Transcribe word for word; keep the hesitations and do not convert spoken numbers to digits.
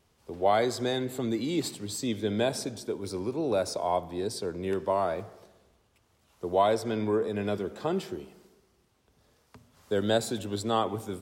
The wise men from the east received a message that was a little less obvious or nearby. The wise men were in another country. Their message was not with the